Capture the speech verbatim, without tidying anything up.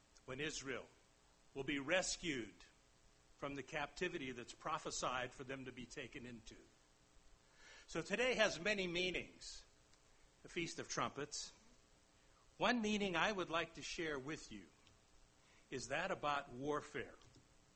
when Israel will be rescued from the captivity that's prophesied for them to be taken into. So today has many meanings, the Feast of Trumpets. One meaning I would like to share with you is that about warfare.